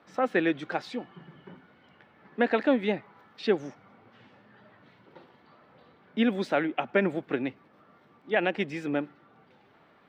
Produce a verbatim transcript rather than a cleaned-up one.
Ça, c'est l'éducation. Mais quelqu'un vient chez vous. Il vous salue, à peine vous prenez. Il y en a qui disent même,